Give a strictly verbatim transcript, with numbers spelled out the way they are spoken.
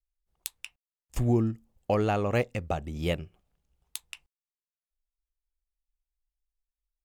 Thuol olalore e bad yien.